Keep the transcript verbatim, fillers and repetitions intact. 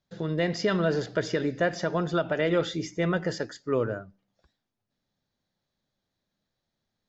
correspondència amb les especialitats segons l'aparell o sistema que s'explora.